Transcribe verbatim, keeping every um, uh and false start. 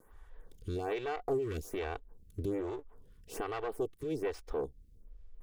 লাইলা আৰু ৰাছিয়া দুয়ো চানাবাছতকৈ জ্যেষ্ঠ।